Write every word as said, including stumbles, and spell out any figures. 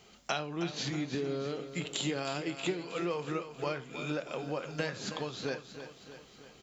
I will see the IKEA. IKEA got a lot of lot, what, what nice concept.